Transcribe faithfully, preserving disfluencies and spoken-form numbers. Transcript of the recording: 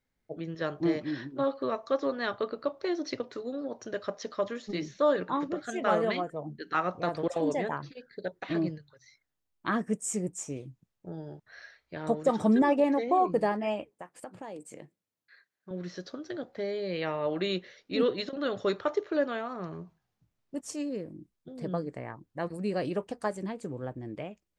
어 민지한테 음음음. "아 그 아까 전에 아까 그 카페에서 지갑 두고 온 것 같은데 같이 가줄 수 음. 있어?" 이렇게 아 부탁한 그치. 맞아, 다음에 맞아. 이제 나갔다 야, 너 돌아오면 천재다. 케이크가 딱 응. 있는 거지. 아 그치, 그치. 어. 야 우리 걱정 천재 겁나게 해 같아. 놓고 그다음에 딱 서프라이즈. 아 우리 진짜 천재 같아. 야 우리 응. 이러 이 정도면 거의 파티 플래너야. 그치. 응. 대박이다 야. 난 우리가 이렇게까지는 할 줄 몰랐는데.